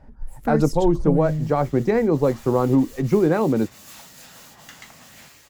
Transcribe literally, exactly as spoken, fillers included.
First as opposed to what Josh McDaniels likes to run, who Julian Edelman is